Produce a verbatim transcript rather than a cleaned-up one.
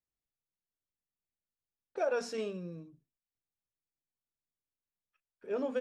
Cara, assim, eu não